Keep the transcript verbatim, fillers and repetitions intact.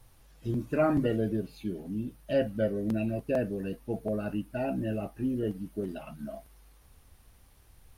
Entrambe le versioni ebbero una notevole popolarità nell'aprile di quell'anno.